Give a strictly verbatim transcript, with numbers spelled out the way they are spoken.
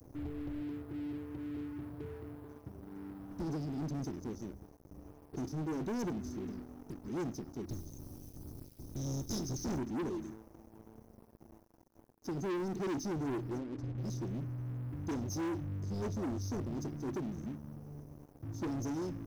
大家完成讲座后，会通过多种渠道打印讲座照片，以大致数值为例。讲座员可以记录我查询，点击开具社保讲座证明，选择